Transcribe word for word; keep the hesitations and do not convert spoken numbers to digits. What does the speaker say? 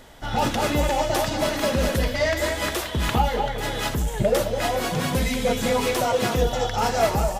आ जाओ।